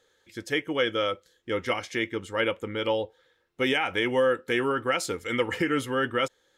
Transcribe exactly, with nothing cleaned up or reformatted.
to take away the, you know, Josh Jacobs right up the middle. But yeah, they were they were aggressive, and the Raiders were aggressive.